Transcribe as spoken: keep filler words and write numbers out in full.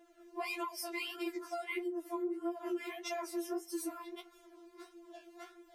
Weight also may be included in the formula when their chassis was designed.